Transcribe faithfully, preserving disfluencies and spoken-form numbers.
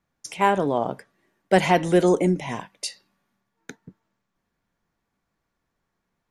catalogue, but had little impact.